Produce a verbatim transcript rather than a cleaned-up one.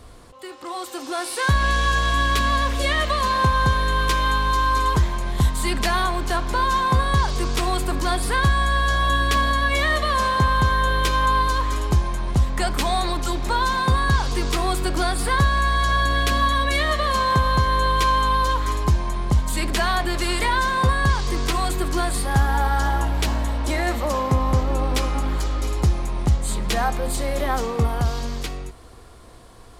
Ты просто в глазах его всегда утопала. Ты просто в глазах его как в омут упала. Ты просто глазам его всегда доверяла. Ты просто в глазах его себя потеряла.